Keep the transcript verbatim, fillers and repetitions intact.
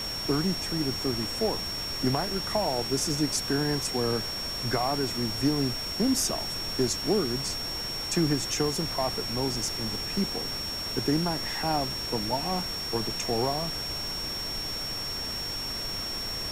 thirty-three to thirty-four. You might recall this is the experience where God is revealing himself, his words, to his chosen prophet Moses and the people, that they might have the law or the Torah